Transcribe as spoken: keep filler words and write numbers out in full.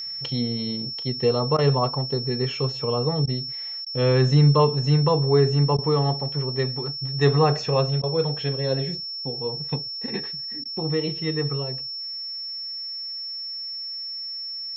qui, qui était là-bas, elle m'a raconté des, des choses sur la Zambie. Euh, Zimbab- Zimbabwe, Zimbabwe, on entend toujours des, bo- des blagues sur la Zimbabwe, donc j'aimerais aller juste pour, euh, pour vérifier les blagues.